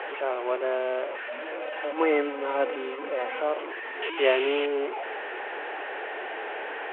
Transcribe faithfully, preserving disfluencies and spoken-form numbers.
ولا مهم هذا الآخر يعني